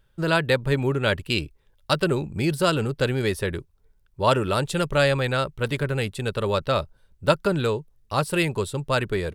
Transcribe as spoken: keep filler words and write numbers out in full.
వందల డబ్బై మూడు నాటికి అతను మీర్జాలను తరిమివేశాడు, వారు లాంఛనప్రాయమైన ప్రతిఘటన ఇచ్చిన తరువాత దక్కన్లో ఆశ్రయం కోసం పారిపోయారు.